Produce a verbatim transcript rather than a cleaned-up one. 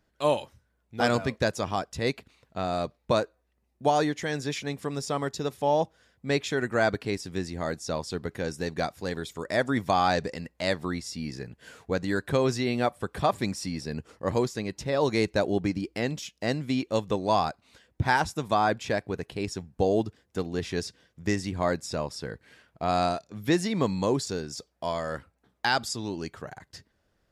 Oh, no I don't doubt. think that's a hot take. Uh, but while you're transitioning from the summer to the fall, make sure to grab a case of Vizzy Hard Seltzer because they've got flavors for every vibe and every season. Whether you're cozying up for cuffing season or hosting a tailgate that will be the en- envy of the lot, pass the vibe check with a case of bold, delicious Vizzy Hard Seltzer. Uh, Vizzy Mimosas are absolutely cracked.